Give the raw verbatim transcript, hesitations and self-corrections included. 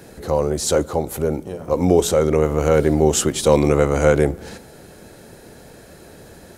And he's so confident, yeah. like more so than I've ever heard him, more switched on than I've ever heard him.